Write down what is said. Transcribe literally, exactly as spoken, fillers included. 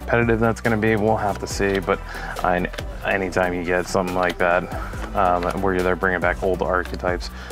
competitive that's going to be, we'll have to see. But I, anytime you get something like that, um, where they're bringing back old archetypes,